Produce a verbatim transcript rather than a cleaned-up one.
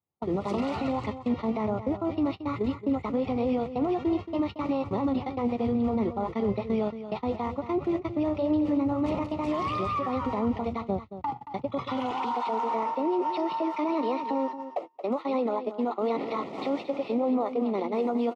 ルのバリの娘は確信犯だろ。通報しました。グリップのサブイじゃねえよ。でもよく見つけましたね。まあマリサちゃんレベルにもなるとわかるんですよ。手配だ。互換フル活用ゲーミングなのお前だけだよ。よし素早くダウン取れたぞ。さてこっからはスピード勝負だ。全員負傷してるからやりやすそう。でも早いのは敵の方やった。負傷してて心音も当てにならないのによっ